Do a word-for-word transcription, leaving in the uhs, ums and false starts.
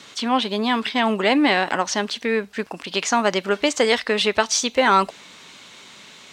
Effectivement, j'ai gagné un prix à Angoulême. Alors c'est un petit peu plus compliqué que ça, on va développer. C'est-à-dire que j'ai participé à un